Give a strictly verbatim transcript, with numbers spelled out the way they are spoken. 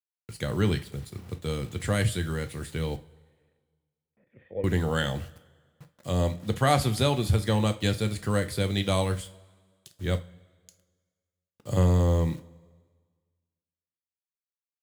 It's got really expensive, but the, the trash cigarettes are still floating around. Um, the price of Zeldas has gone up. Yes, that is correct. seventy dollars. Yep. Um,